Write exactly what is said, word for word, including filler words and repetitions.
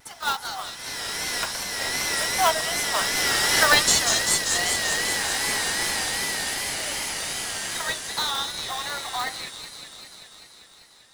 Together. What part of this one? Her insurance. Corinne, um, the owner of R G.